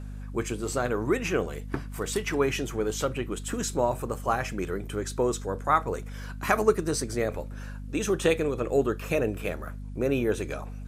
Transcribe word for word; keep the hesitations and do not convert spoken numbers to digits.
which was designed originally for situations where the subject was too small for the flash metering to expose for properly. Have a look at this example. These were taken with an older Canon camera many years ago.